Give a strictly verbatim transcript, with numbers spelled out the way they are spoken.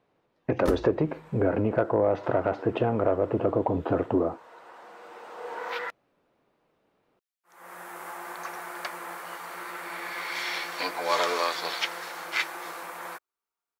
Eta bestetik, Gernikako Astra gaztetxean grabatutako kontzertua.